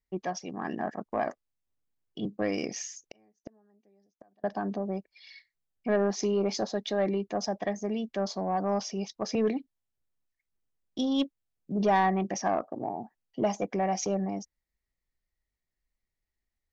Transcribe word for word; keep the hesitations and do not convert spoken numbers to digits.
si mal no recuerdo. Y pues en este momento ellos están tratando de reducir esos ocho delitos a tres delitos o a dos si es posible. Y ya han empezado como las declaraciones